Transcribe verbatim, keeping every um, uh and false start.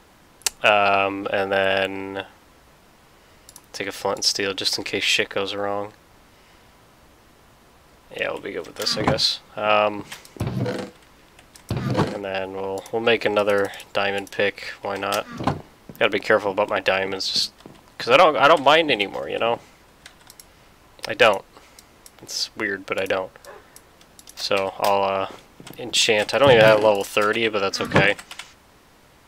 Um, and then take a flint and steel just in case shit goes wrong. Yeah, we'll be good with this, I guess. Um, and then we'll we'll make another diamond pick. Why not? Gotta be careful about my diamonds, just because I don't I don't mine anymore. You know, I don't. It's weird, but I don't. So I'll uh, enchant. I don't even have level thirty, but that's okay.